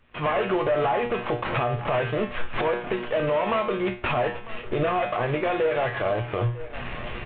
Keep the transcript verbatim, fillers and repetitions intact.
Zweige oder leise Fuchs-Handzeichen freut sich enormer Beliebtheit innerhalb einiger Lehrerkreise.